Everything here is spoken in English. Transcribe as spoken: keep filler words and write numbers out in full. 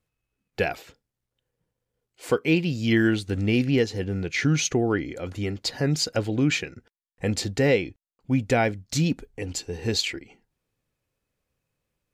Death. For eighty years, the Navy has hidden the true story of the intense evolution, and today we dive deep into the history.